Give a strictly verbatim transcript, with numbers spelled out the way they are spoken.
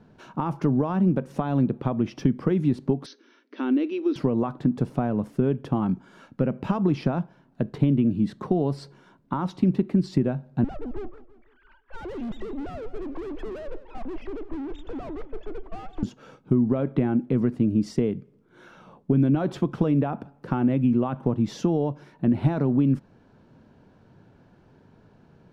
After writing but failing to publish two previous books, Carnegie was reluctant to fail a third time, but a publisher, attending his course, asked him to consider another book. Who wrote down everything he said. When the notes were cleaned up, Carnegie liked what he saw and How to Win